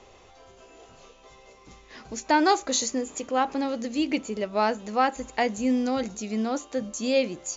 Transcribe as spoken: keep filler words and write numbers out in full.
установка шестнадцатиклапанного двигателя ваз двадцать один ноль девяносто девять